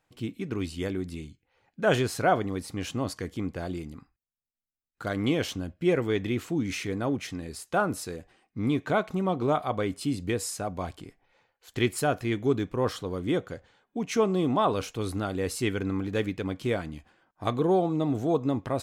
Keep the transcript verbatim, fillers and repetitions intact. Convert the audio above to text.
и друзья людей. Даже сравнивать смешно с каким-то оленем. Конечно, первая дрейфующая научная станция никак не могла обойтись без собаки. В тридцатые годы прошлого века ученые мало что знали о Северном Ледовитом океане, огромном водном пространстве,